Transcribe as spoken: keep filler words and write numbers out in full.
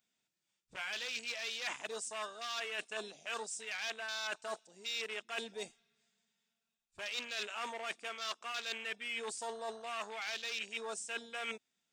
فعليه أن يحرص غاية الحرص على تطهير قلبه، فإن الأمر كما قال النبي صلى الله عليه وسلم: